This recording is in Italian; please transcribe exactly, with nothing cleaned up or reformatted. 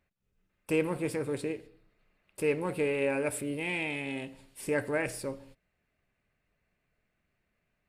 Temo che sia così. Temo che alla fine sia questo.